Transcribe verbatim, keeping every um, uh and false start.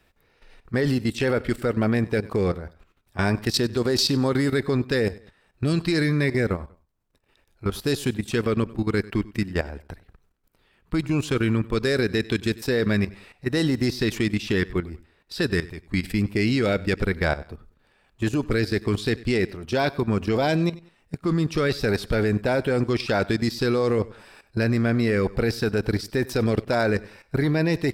Ma egli diceva più fermamente ancora: «Anche se dovessi morire con te, non ti rinnegherò». Lo stesso dicevano pure tutti gli altri. Poi giunsero in un podere detto Getsemani, ed egli disse ai suoi discepoli: «Sedete qui finché io abbia pregato». Gesù prese con sé Pietro, Giacomo, Giovanni e cominciò a essere spaventato e angosciato e disse loro: «L'anima mia è oppressa da tristezza mortale, rimanete